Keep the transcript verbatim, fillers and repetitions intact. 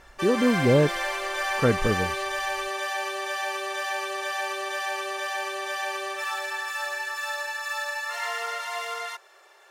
"He'll do yet," cried Purvis.